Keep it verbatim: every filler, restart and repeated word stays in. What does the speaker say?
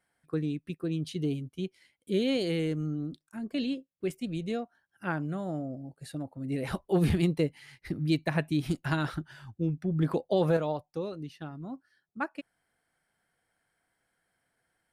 Piccoli piccoli incidenti e, ehm, anche lì questi video hanno che sono, come dire, ovviamente vietati a un pubblico over otto diciamo, ma che